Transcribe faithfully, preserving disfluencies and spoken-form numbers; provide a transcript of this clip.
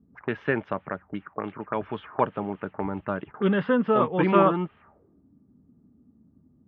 esența, practic, pentru că au fost foarte multe comentarii. În esență, în primul o să... rând,